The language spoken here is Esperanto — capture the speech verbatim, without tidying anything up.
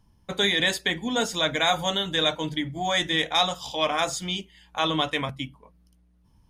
Partoj respegulas la gravon de la kontribuoj de Al-Ĥorazmi al matematiko.